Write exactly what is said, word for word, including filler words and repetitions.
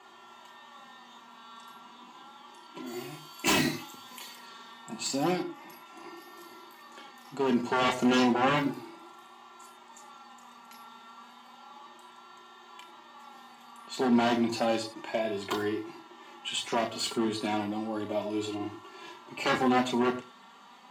That's that. Go ahead and pull off the main board. This little magnetized pad is great. Just drop the screws down and don't worry about losing them. Be careful not to rip